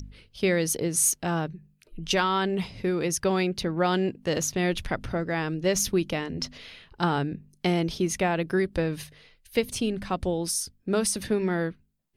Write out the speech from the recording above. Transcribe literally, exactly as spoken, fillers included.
here is is uh, John, who is going to run this marriage prep program this weekend, um, and he's got a group of fifteen couples, most of whom are